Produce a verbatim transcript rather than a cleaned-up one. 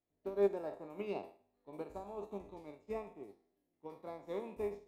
actores de la economía, conversamos con comerciantes, con transeúntes